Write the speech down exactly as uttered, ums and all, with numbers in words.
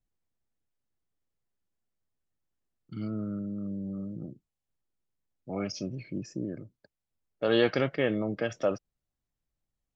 Mm, uy, eso es difícil. Pero yo creo que nunca estar.